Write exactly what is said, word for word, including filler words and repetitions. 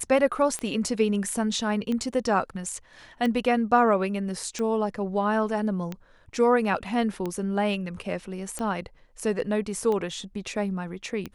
sped across the intervening sunshine into the darkness, and began burrowing in the straw like a wild animal, drawing out handfuls and laying them carefully aside, so that no disorder should betray my retreat.